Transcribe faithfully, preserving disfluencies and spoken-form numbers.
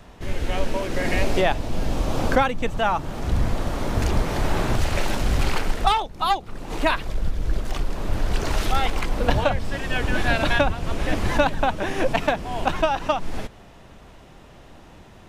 You gonna grab him with bare hands? Yeah. Karate Kid style. Oh! Oh! God! Mike, while you're sitting there doing that, I'm, I'm, I'm